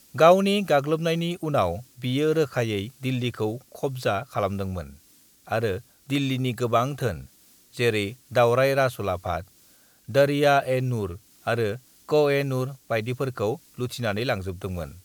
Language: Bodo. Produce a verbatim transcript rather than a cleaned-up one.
गावनि गाग्लोबनायनि उनाव बियो रोखायै दिल्लीखौ खबजा खालामदोंमोन आरो दिल्लीनि गोबां धोन, जेरै दावराइ राजउलाफाद, दरिया-ए-नूर आरो कोह-ए-नूर बायदिफोरखौ लुथिनानै लांजोबदोंमोन।